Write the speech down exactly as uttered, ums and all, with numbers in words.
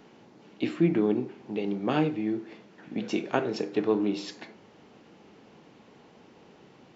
if we don't then in my view we take unacceptable risks